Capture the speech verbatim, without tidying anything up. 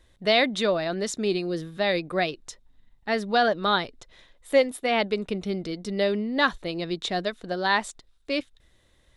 Their joy on this meeting was very great, as well it might, since they had been contented to know nothing of each other for the last fifty